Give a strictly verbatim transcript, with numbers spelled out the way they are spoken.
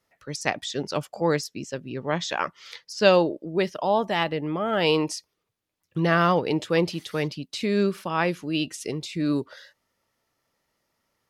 perceptions, of course, vis-a-vis Russia. So with all that in mind, now in twenty twenty-two, five weeks into